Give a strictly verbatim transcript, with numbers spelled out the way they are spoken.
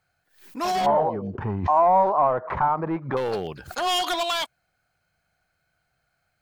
No! All, all are comedy gold. They're all gonna laugh.